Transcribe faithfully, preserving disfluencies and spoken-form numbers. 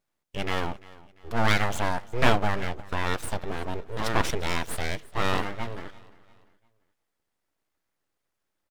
you know, the ladders are nowhere near the fifths at the moment, especially the A F C. Um,